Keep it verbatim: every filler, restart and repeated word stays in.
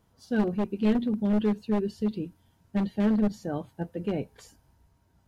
So he began to wander through the city, and found himself at the gates.